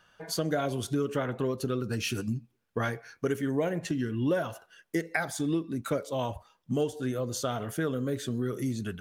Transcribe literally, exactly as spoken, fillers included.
some guys will still try to throw it to the left. They shouldn't, right? But if you're running to your left, it absolutely cuts off most of the other side of the field and makes them real easy to